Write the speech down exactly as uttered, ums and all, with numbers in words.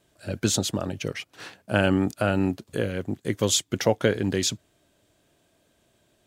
uh, business managers. Um, en uh, ik was betrokken in deze